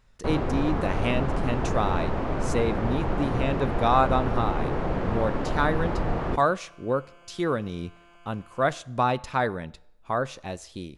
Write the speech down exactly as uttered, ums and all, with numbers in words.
A deed the hand can try, save neath the hand of God on high. Nor tyrant, harsh work tyranny, uncrushed by tyrant, harsh as he.